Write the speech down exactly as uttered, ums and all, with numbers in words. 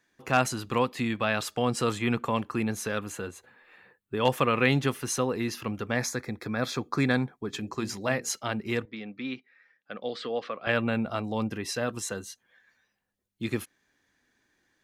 podcast is brought to you by our sponsors, Unicorn Cleaning Services. They offer a range of facilities from domestic and commercial cleaning, which includes lets and Airbnb, and also offer ironing and laundry services. You can